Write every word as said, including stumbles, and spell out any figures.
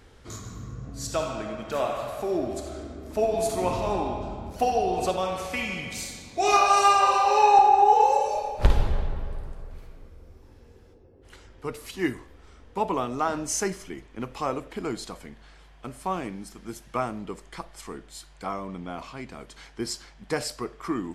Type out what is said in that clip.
Stumbling in the dark, he falls, falls through a hole, falls among thieves. Whoa! But phew, Bobolan lands safely in a pile of pillow stuffing and finds that this band of cutthroats down in their hideout, this desperate crew,